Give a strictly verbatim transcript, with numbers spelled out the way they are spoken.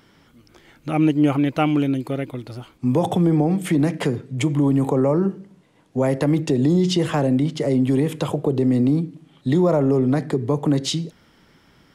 am na ci ñoo xam ne tàmbali nañ ko récolter sax. mboq mi moom fii nag jubluwuñu ko lool waaye tamit li ñu ci xaarandi ci ay njuréef taxu ko demee nii li waral loolu nag bokk na ci.